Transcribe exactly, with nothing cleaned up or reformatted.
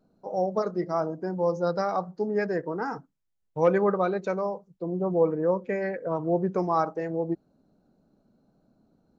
Over दिखा देते हैं बहुत ज्यादा। अब तुम ये देखो ना, हॉलीवुड वाले, चलो तुम जो बोल रही हो कि अ, वो भी तो मारते हैं वो भी,